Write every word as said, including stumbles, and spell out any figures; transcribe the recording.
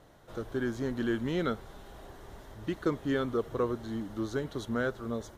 A Terezinha Guilhermina, bicampeã da prova de duzentos metros nas